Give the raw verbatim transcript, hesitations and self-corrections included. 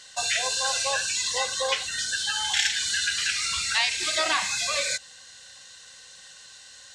Naik motor lah.